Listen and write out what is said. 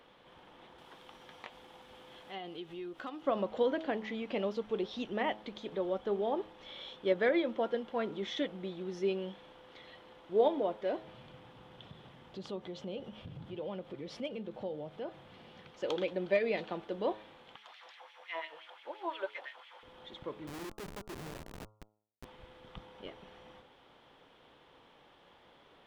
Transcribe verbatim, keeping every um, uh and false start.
And if you come from a colder country, you can also put a heat mat to keep the water warm. Yeah, very important point, you should be using warm water to soak your snake. You don't want to put your snake into cold water, so it will make them very uncomfortable. And oh, look at that. She's probably really comfortable. Yeah.